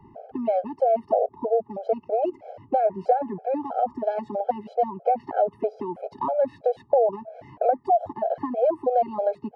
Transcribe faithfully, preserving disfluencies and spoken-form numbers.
Mariet heeft opgeroepen, als ik weet, naar de Zuiderbundel af te reizen om nog even snel een kerstoutfitje of iets anders te scoren. Maar toch uh, gaan heel veel Nederlanders die